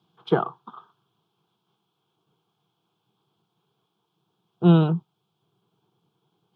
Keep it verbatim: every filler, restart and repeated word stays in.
这样。嗯。